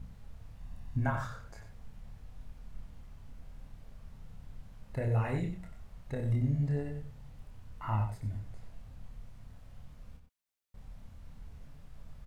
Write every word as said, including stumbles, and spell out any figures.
Nacht. Der Leib der Linde atmet.